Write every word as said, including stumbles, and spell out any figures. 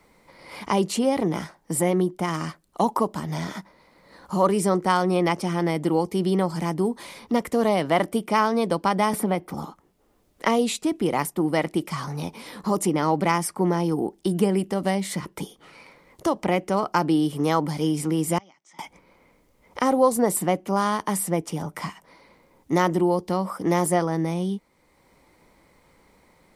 Aj čierna, zemitá, okopaná, horizontálne naťahané drôty vinohradu, na ktoré vertikálne dopadá svetlo. Aj štepy rastú vertikálne, hoci na obrázku majú igelitové šaty. To preto, aby ich neobhrízli zajace. A rôzne svetlá a svetielka. Na drôtoch, na zelenej,